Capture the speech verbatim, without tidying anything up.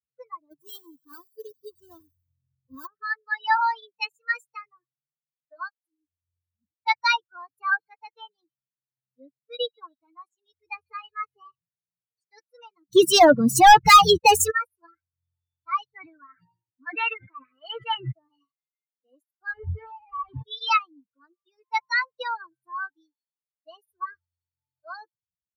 のロジンに関する記事をよんほんご用意いたしましたの。どうぞ、温かい紅茶を片手に、ゆっくりとお楽しみくださいませ。一つ目の記事をご紹介いたしますわ。タイトルは、モデルからエージェントへ、レスポンス エーピーアイ にコンピュータ環境を装備ですわ。どうぞ、